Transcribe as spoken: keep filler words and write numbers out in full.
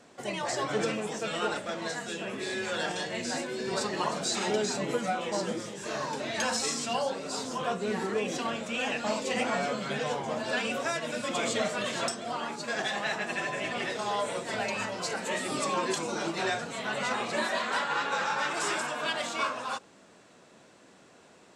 Just salt. Great idea. Now you've heard of a magician vanishing light. Maybe a car or a plane or a statue of liberty. This is the vanishing.